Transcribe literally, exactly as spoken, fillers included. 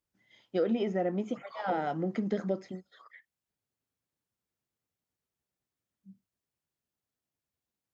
يقول لي: "إذا رميتِ حاجة ممكن تخبط فينا."